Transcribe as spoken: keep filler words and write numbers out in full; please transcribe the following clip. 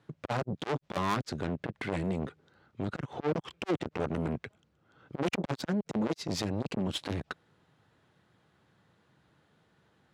پرٛٮ۪تھ دۄہ پانٛژھ گنٹہٕ ٹریننگ مگر ہورُکھ توتہِ ٹورنامنٹ۔ مےٚ چھُ باسان تِم ٲسۍ زیننٕکۍ مستحق۔